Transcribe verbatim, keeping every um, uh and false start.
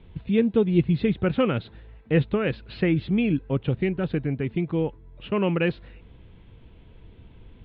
ciento dieciséis personas. Esto es, seis mil ochocientos setenta y cinco son hombres